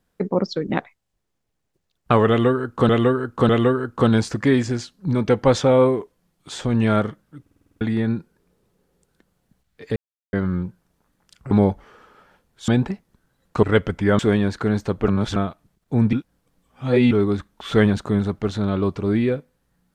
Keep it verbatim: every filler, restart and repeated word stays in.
que por soñar. Ahora, lo- con, ahora lo- con, ahora lo- con esto que dices, ¿no te ha pasado soñar con alguien em, como su mente? Con repetidamente sueñas con esta persona un día y luego sueñas con esa persona al otro día